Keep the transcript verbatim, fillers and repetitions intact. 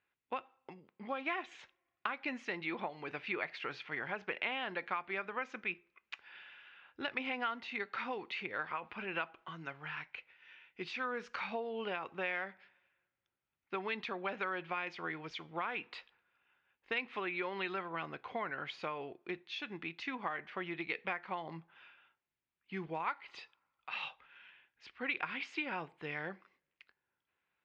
Well, well, yes. I can send you home with a few extras for your husband and a copy of the recipe. Let me hang on to your coat here. I'll put it up on the rack. It sure is cold out there. The winter weather advisory was right. Thankfully, you only live around the corner, so it shouldn't be too hard for you to get back home. You walked? Oh, it's pretty icy out there.